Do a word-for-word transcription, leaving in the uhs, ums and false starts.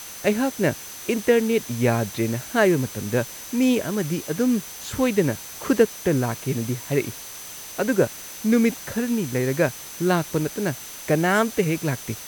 ꯑꯩꯍꯥꯛꯅ ꯏꯟꯇꯔꯅꯦꯠ ꯌꯥꯗ꯭ꯔꯦꯅ ꯍꯥꯏꯕ ꯃꯇꯝꯗ ꯃꯤ ꯑꯃꯗꯤ ꯑꯗꯨꯝ ꯁꯣꯏꯗꯅ ꯈꯨꯗꯛꯇ ꯂꯥꯛꯀꯦꯅꯗꯤ ꯍꯥꯏꯔꯛꯏ, ꯑꯗꯨꯒ ꯅꯨꯃꯤꯠ ꯈꯔꯅꯤ ꯂꯩꯔꯒ ꯂꯥꯛꯄ ꯅꯠꯇꯅ ꯀꯅꯥꯝꯇ ꯍꯦꯛ ꯂꯥꯛꯇꯦ꯫